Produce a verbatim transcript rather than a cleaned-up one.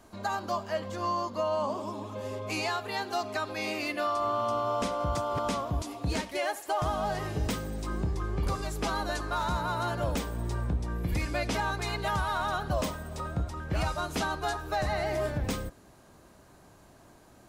Dando el yugo y abriendo camino. Y aquí estoy, con espada en mano, firme caminando y avanzando en fe.